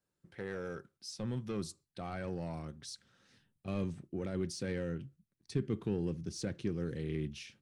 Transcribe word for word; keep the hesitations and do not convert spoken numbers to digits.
compare some of those dialogues of what I would say are typical of the secular age